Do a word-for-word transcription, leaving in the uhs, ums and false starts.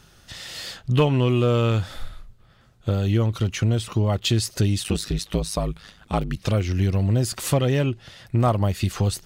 Domnul Ion Crăciunescu, acest Iisus Hristos al arbitrajului românesc, fără el n-ar mai fi fost